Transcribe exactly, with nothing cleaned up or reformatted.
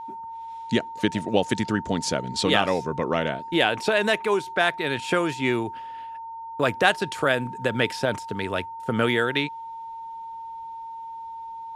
Yeah, fifty. Well, fifty-three point seven, so yes. Not over, but right at. Yeah, and so and that goes back, and it shows you, like, that's a trend that makes sense to me, like familiarity.